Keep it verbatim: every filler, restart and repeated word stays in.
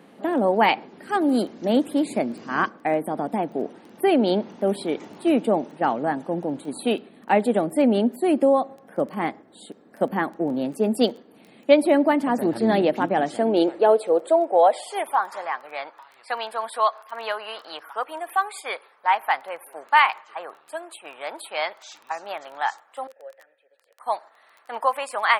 大楼外抗议媒体审查而遭到逮捕，罪名都是聚众扰乱公共秩序，而这种罪名最多可判可判五年监禁。人权观察组织呢也发表了声明，要求中国释放这两个人。声明中说，他们由于以和平的方式来反对腐败，还有争取人权，而面临了中国当局的指控。那么郭飞雄案